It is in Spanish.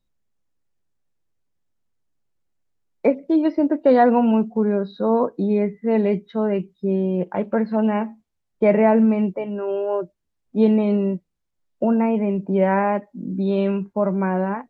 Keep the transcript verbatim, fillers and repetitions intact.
Es que yo siento que hay algo muy curioso y es el hecho de que hay personas que realmente no tienen una identidad bien formada